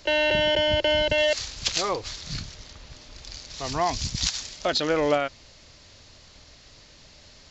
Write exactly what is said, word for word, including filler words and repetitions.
Oh, I'm wrong. Oh, it's a little... Uh